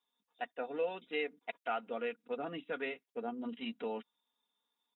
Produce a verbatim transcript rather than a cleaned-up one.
একটা হলো যে একটা দলের প্রধান হিসাবে প্রধানমন্ত্রী তো